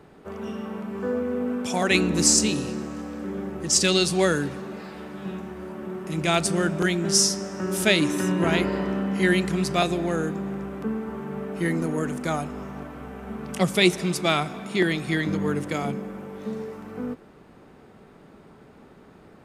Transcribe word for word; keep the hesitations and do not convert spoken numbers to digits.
parting the sea. It's still his word. And God's word brings faith, right? Hearing comes by the word, hearing the word of God. Or faith comes by hearing, hearing the word of God.